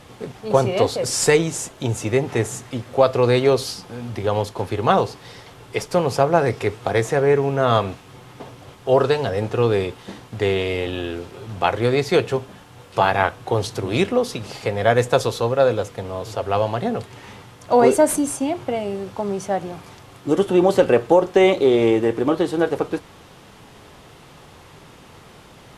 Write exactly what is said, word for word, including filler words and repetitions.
¿Cuántos? Seis incidentes y cuatro de ellos, digamos, confirmados. Esto nos habla de que parece haber una orden adentro de, del barrio dieciocho para construirlos y generar esta zozobra de las que nos hablaba Mariano. ¿O es así siempre, comisario? Nosotros tuvimos el reporte eh, del primer utilización de artefactos